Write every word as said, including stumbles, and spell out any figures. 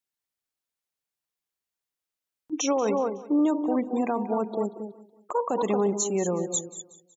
Джой, у меня пульт не работает. Как отремонтировать?